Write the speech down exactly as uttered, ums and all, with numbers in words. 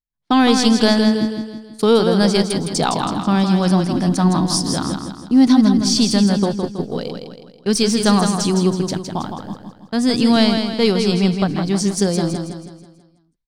方芮欣跟所有的那些主角啊，方芮欣、魏仲廷跟张老师啊，因为他们戏真的都不多哎、欸，尤其是张老师几乎都不讲话的。但是因为在游戏里面本来就是这样，